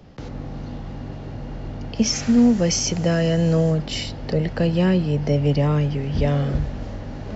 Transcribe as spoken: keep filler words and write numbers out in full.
И снова седая ночь, только я ей доверяю я.